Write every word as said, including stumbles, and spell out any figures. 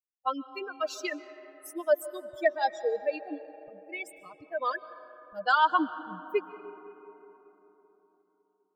पङ्क्तिमपश्यन् स्ववस्तुभ्यः शोभयितुम् अग्रे स्थापितवान्। तदाहम् उद्विग्नः